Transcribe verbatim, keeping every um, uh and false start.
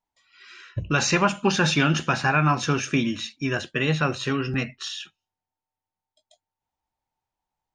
Les seves possessions passaren als seus fills i després als seus néts.